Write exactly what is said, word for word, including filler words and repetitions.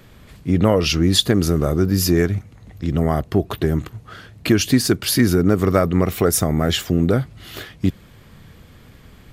E nós, juízes, temos andado a dizer, e não há pouco tempo, que a justiça precisa, na verdade, de uma reflexão mais funda e